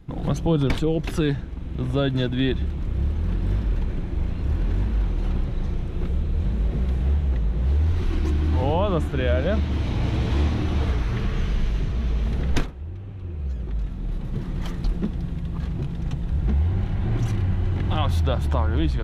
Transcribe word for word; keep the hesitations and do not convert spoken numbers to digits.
Ну, воспользуемся опцией задняя дверь. О, застряли. А, вот сюда вставлю, видите?